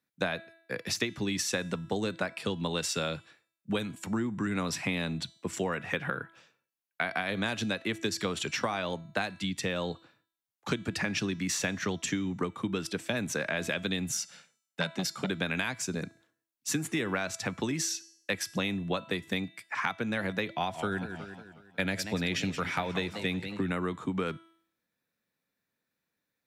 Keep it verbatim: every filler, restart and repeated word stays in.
that state police said the bullet that killed Melissa went through Bruno's hand before it hit her. I, I imagine that if this goes to trial, that detail could potentially be central to Rokuba's defense as evidence that this could have been an accident. Since the arrest, have police explained what they think happened there? Have they offered, offered an explanation for how they think Bruno Rokuba